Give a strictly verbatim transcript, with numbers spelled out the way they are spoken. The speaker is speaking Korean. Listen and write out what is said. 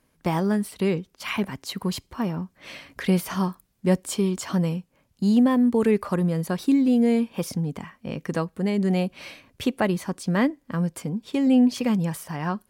밸런스를 잘 맞추고 싶어요. 그래서 며칠 전에 이만 보를 걸으면서 힐링을 했습니다. 예, 그 덕분에 눈에 핏발이 섰지만 아무튼 힐링 시간이었어요.